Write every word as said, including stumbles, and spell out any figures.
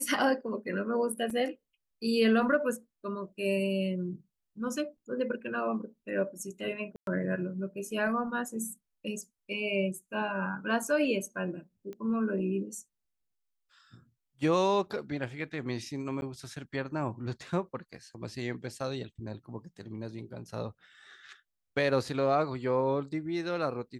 pesado, como que no me gusta hacer. Y el hombro, pues como que, no sé, no sé por qué no hago hombro, pero pues sí está bien como agregarlo. Lo que sí hago más es, es eh, esta brazo y espalda. ¿Tú cómo lo divides? Yo, ca- mira, fíjate, a mí sí no me gusta hacer pierna o glúteo porque es así bien pesado y al final como que terminas bien cansado. Pero si lo hago, yo divido la rutina